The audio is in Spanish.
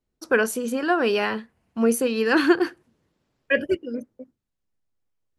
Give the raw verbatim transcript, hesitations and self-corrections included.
pero sí, sí lo veía muy seguido. Pero tú sí tuviste.